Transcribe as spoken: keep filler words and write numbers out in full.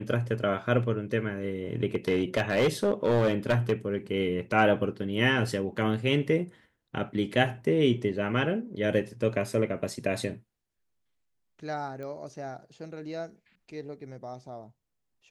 ¿Entraste a trabajar por un tema de, de que te dedicas a eso o entraste porque estaba la oportunidad, o sea, buscaban gente, aplicaste y te llamaron y ahora te toca hacer la capacitación? Claro, o sea, yo en realidad, ¿qué es lo que me pasaba?